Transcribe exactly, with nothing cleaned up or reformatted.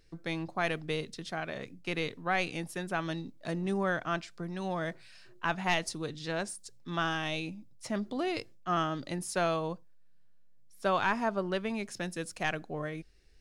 been quite a bit to try to get it right. And since I'm a, a newer entrepreneur, I've had to adjust my template. Um, and so, so I have a living expenses category.